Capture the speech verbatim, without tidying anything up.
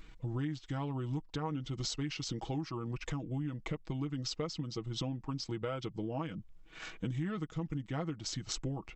A raised gallery looked down into the spacious enclosure in which Count William kept the living specimens of his own princely badge of the lion, and here the company gathered to see the sport.